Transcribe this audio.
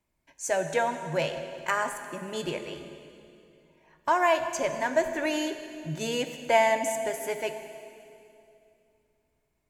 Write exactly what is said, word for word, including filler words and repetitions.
So don't wait, ask immediately. Alright, tip number three, give them specific